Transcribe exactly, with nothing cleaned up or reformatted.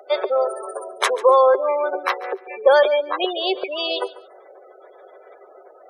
تو تو بارون داره میپیچ